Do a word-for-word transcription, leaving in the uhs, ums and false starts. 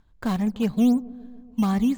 કારણ કે હું મારી